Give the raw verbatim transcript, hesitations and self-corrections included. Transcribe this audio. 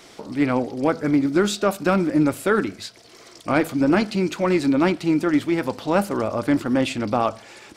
you know, what, I mean, there's stuff done in the thirties. All right, from the nineteen twenties and the nineteen thirties, we have a plethora of information about